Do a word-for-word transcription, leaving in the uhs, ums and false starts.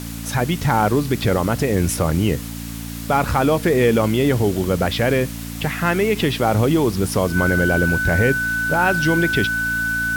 صبی تعرض به کرامت انسانیه، برخلاف اعلامیه حقوق بشره که همه کشورهای عضو سازمان ملل متحد و از جمله کشور